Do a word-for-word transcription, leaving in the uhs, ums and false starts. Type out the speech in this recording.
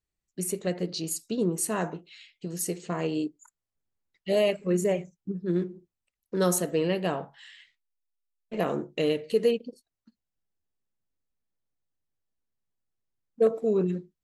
bicicleta de spinning, sabe? Que você faz. É, pois é. Uhum. Nossa, é bem legal. Legal. É, porque daí tu procura.